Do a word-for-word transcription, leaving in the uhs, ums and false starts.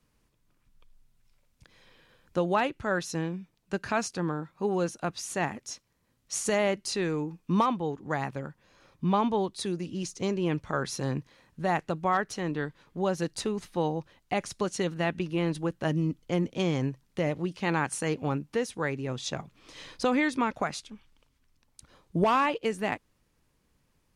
The white person, the customer who was upset, said to, mumbled rather, mumbled to the East Indian person that the bartender was a toothful expletive that begins with an, an N that we cannot say on this radio show. So here's my question. Why is that